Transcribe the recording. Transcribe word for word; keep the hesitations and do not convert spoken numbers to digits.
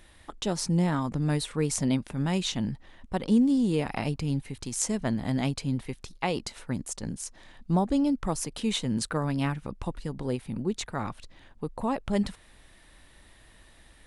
Not just now the most recent information, but in the year eighteen fifty-seven and eighteen fifty-eight, for instance, mobbing and prosecutions growing out of a popular belief in witchcraft were quite plentiful.